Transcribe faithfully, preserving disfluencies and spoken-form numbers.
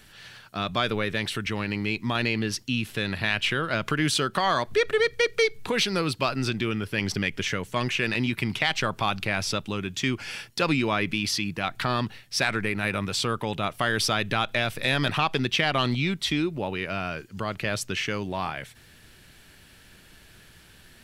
Uh, by the way, thanks for joining me. My name is Ethan Hatcher. Uh, producer Carl, beep, beep, beep, beep, beep, pushing those buttons and doing the things to make the show function. And you can catch our podcasts uploaded to W I B C dot com, Saturday night on the circle dot fireside dot f m, and hop in the chat on YouTube while we uh, broadcast the show live.